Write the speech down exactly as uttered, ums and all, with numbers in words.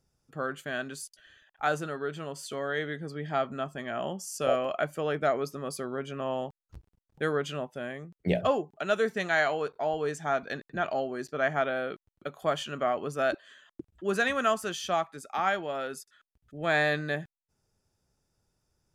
Purge fan just as an original story because we have nothing else. So I feel like that was the most original, the original thing. Yeah. Oh, another thing I always always had, and not always, but I had a, a question about was that was anyone else as shocked as I was when